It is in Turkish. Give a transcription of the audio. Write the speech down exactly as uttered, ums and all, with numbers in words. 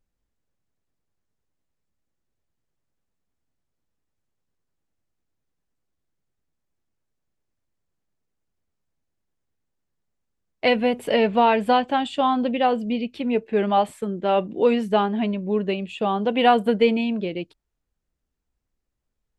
Evet, e, var. Zaten şu anda biraz birikim yapıyorum aslında. O yüzden hani buradayım şu anda. Biraz da deneyim gerek.